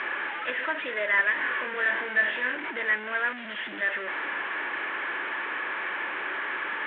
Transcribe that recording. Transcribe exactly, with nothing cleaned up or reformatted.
Es considerada como la fundación de la nueva música rock.